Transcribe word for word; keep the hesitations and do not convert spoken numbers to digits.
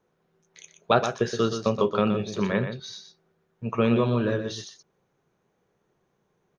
Quatro pessoas estão tocando instrumentos, incluindo uma mulher vestida